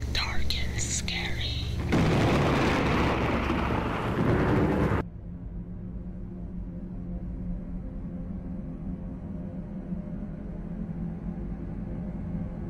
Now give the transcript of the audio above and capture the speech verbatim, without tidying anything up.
Dark and scary.